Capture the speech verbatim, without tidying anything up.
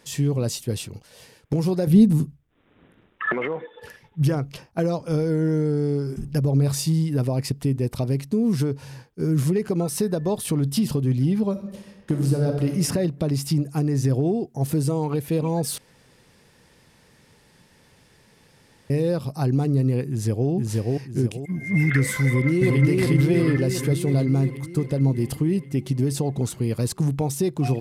sur la situation. Bonjour David. Bonjour. Bien. Alors, euh, d'abord, merci d'avoir accepté d'être avec nous. Je, euh, je voulais commencer d'abord sur le titre du livre que vous avez appelé « Israël-Palestine, année zéro », en faisant référence à Allemagne, année zéro, zéro, zéro, où de souvenirs, il décrivait la situation de l'Allemagne totalement détruite et qui devait se reconstruire. Est-ce que vous pensez qu'aujourd'hui,